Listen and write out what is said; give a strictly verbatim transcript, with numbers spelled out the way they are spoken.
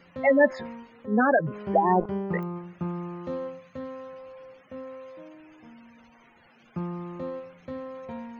And that's not a bad thing.